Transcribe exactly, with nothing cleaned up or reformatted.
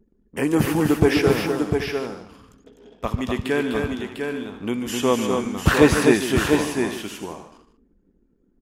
Il y a une foule de pêcheurs, de pêcheurs parmi lesquels, parmi lesquels nous nous sommes pressés, pressés ce soir.